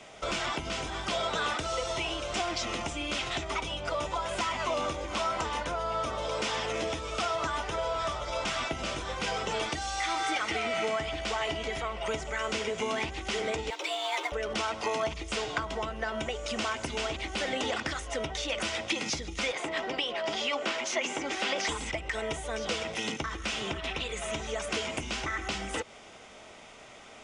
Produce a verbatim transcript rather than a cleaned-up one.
Chris Brown, baby boy, feeling your pain, real my boy. So I wanna make you my toy, feeling your custom kicks. Picture this, me, you, chasing flicks. Back on the Sunday V I P, here to see us, baby.